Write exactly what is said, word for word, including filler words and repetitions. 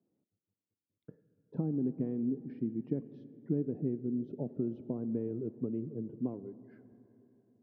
Time and again, she rejects Droverhaven's offers by mail of money and marriage.